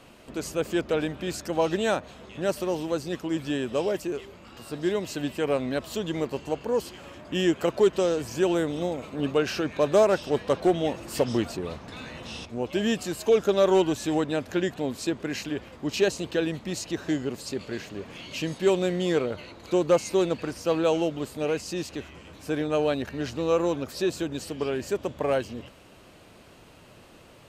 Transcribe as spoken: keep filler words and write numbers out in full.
Эстафета Олимпийского огня, у меня сразу возникла идея, давайте соберемся ветеранами, обсудим этот вопрос и какой-то сделаем, ну, небольшой подарок вот такому событию. Вот, и видите, сколько народу сегодня откликнулось, все пришли, участники Олимпийских игр все пришли, чемпионы мира, кто достойно представлял область на российских соревнованиях, международных, все сегодня собрались, это праздник.